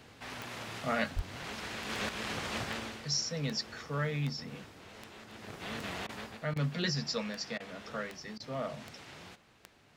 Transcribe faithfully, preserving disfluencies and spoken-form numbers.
Alright. This thing is crazy. I remember blizzards on this game are crazy as well.